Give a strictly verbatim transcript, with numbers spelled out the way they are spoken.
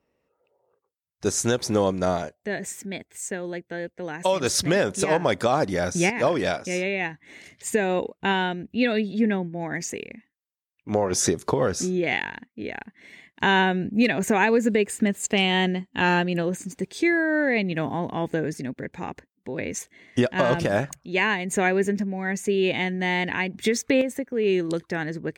The Snips? No, I'm not. The Smiths. So like the, the last. Oh, the Smiths. Yeah. Oh my God. Yes. Yeah. Oh, yes. Yeah, yeah, yeah. So, um, you know, you know Morrissey. Morrissey, of course. Yeah, yeah. Um, you know, so I was a big Smiths fan. Um, you know, listened to The Cure and you know all all those you know Britpop boys. Yeah. Um, okay. Yeah, and so I was into Morrissey, and then I just basically looked on his Wik-